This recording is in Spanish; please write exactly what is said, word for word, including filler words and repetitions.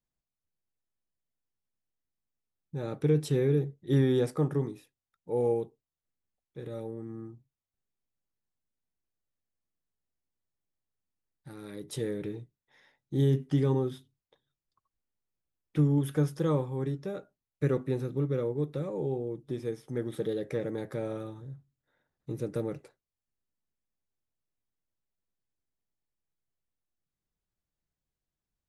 Ah, pero chévere. ¿Y vivías con roomies? ¿O era un... Ay, chévere. Y digamos, ¿tú buscas trabajo ahorita, pero piensas volver a Bogotá o dices, me gustaría ya quedarme acá en Santa Marta?